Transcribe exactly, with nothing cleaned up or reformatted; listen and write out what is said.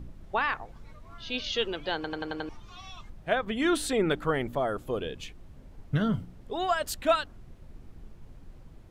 Wow. She shouldn't have done that. Have you seen the crane fire footage? No. Let's cut